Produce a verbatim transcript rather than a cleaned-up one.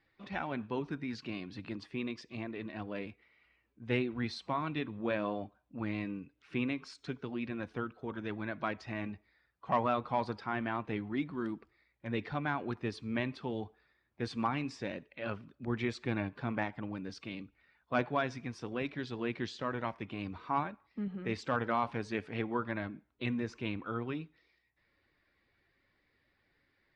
How in both of these games against Phoenix and in L A, they responded well when Phoenix took the lead in the third quarter. They went up by ten. Carlisle calls a timeout. They regroup, and they come out with this mental, this mindset of we're just going to come back and win this game. Likewise, against the Lakers, the Lakers started off the game hot. Mm-hmm. They started off as if, hey, we're going to end this game early.